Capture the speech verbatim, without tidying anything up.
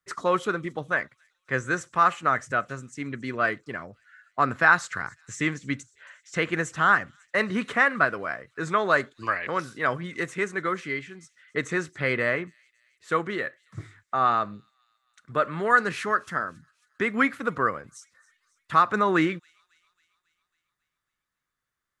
it's closer than people think, because this Pasternak stuff doesn't seem to be like, you know, on the fast track. It seems to be t- taking his time, and he can, by the way. There's no like, right. no one's, you know, he it's his negotiations, it's his payday, so be it. Um, but more in the short term. Big week for the Bruins, top in the league.